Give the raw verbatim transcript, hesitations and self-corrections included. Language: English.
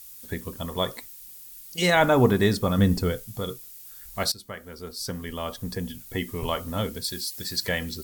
people are kind of like, yeah, I know what it is, but I'm into it. But I suspect there's a similarly large contingent of people who are like, no, this is this is games